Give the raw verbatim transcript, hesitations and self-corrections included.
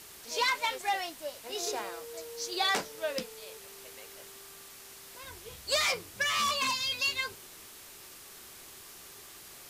She hasn't ruined it. Shout. She has ruined it. You bring it, you little...